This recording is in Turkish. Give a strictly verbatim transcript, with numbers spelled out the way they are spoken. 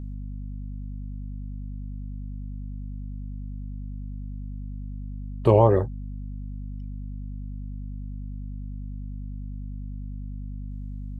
Doğru.